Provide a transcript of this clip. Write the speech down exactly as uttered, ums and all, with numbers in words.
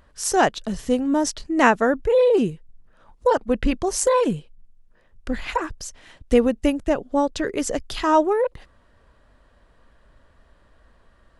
Such a thing must never be. What would people say? Perhaps they would think that Walter is a coward.